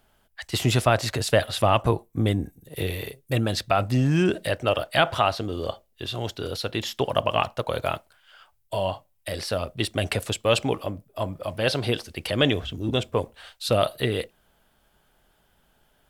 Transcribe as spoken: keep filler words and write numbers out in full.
Det synes jeg faktisk er svært at svare på, men, øh, men man skal bare vide, at når der er pressemøder sådan nogle steder, så er det et stort apparat, der går i gang. Og altså, hvis man kan få spørgsmål om, om, om hvad som helst, og det kan man jo som udgangspunkt, så øh,